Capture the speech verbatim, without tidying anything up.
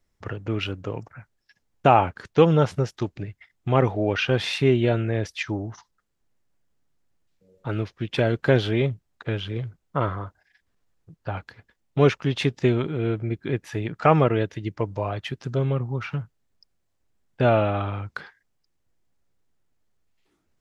Добре, дуже добре. Так, хто в нас наступний? Маргоша, ще я не чув. Ану, включаю, кажи, кажи. Ага. Так. Можеш включити е, цей, камеру, я тоді побачу тебе, Маргоша. Так.